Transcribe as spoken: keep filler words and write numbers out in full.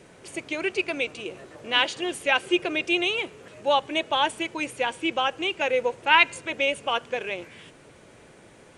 Security committee है, national सियासी committee नहीं है। वो अपने पास से कोई सियासी बात नहीं कर रहे, वो फैक्ट्स पे बेस बात कर रहे हैं।